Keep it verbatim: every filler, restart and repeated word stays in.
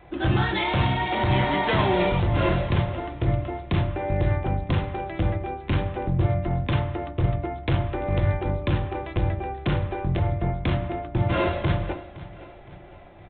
The money. Here we go.